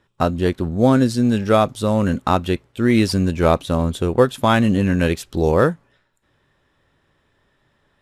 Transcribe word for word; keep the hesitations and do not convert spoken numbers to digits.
Object one is in the drop zone and object three is in the drop zone, so it works fine in Internet Explorer.